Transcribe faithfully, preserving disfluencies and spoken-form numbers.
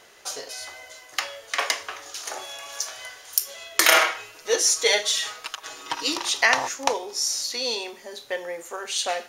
this. This stitch, each actual seam has been reversed side